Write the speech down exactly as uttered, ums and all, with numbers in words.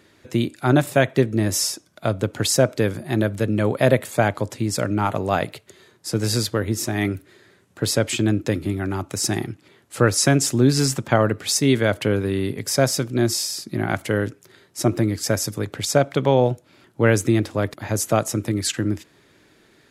The ineffectiveness of the perceptive and of the noetic faculties are not alike. So this is where he's saying perception and thinking are not the same. For a sense loses the power to perceive after the excessiveness, you know, after something excessively perceptible, whereas the intellect has thought something extremely